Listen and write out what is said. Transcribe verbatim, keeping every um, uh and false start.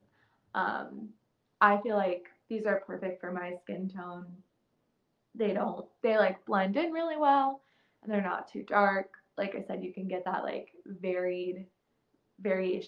Um, I feel like these are perfect for my skin tone. They don't, they like blend in really well, and they're not too dark. Like I said, you can get that like varied variation